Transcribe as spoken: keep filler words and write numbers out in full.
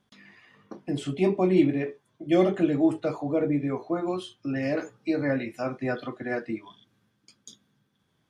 En su tiempo libre, York le gusta jugar videojuegos, leer y realizar teatro creativo.